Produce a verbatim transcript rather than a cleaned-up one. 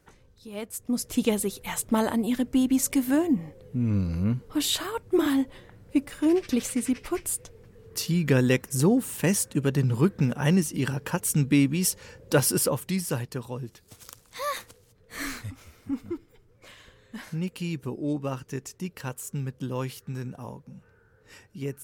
Jetzt muss Tiger sich erstmal an ihre Babys gewöhnen. Mhm. Oh, schaut mal, wie gründlich sie sie putzt. Tiger leckt so fest über den Rücken eines ihrer Katzenbabys, dass es auf die Seite rollt. Niki beobachtet die Katzen mit leuchtenden Augen. Jetzt